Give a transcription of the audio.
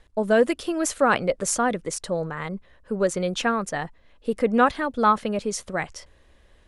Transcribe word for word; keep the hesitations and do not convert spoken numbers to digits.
Although the king was frightened at the sight of this tall man, who was an enchanter, he could not help laughing at his threat.